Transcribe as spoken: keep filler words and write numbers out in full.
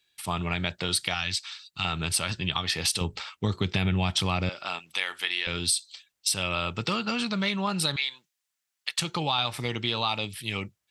fun when I met those guys. Um, and so I, and obviously I still work with them and watch a lot of um, their videos. So, uh, but those, those are the main ones. I mean, it took a while for there to be a lot of, you know,